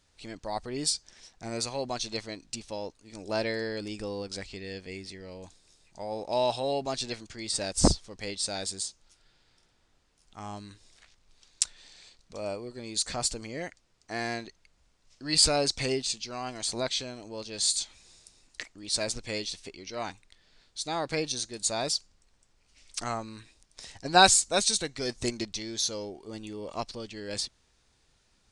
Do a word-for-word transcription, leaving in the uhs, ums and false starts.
document properties, and there's a whole bunch of different default, you can letter, legal, executive, A zero, all, all a whole bunch of different presets for page sizes. Um, but we're going to use custom here, and resize page to drawing or selection. We'll just resize the page to fit your drawing. So now our page is a good size. Um, and that's that's just a good thing to do. So when you upload your